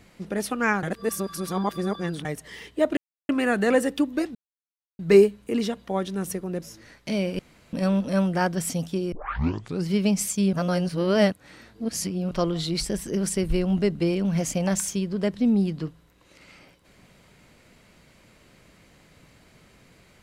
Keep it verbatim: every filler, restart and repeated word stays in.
impressionada. São uma E a primeira delas é que o bebê, ele já pode nascer com depressão. É, é, um, é um dado assim que outros vivenciam. A nós, os ginecologista, você vê um bebê, um recém-nascido, deprimido.